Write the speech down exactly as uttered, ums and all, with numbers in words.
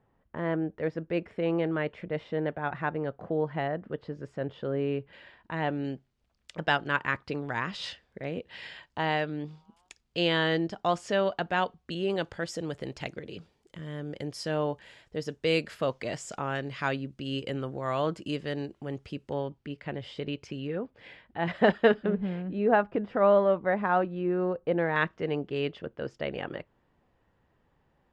Um, there's a big thing in my tradition about having a cool head, which is essentially um, about not acting rash, right? Um, and also about being a person with integrity. Um, and so there's a big focus on how you be in the world, even when people be kind of shitty to you. Um, mm-hmm. You have control over how you interact and engage with those dynamics.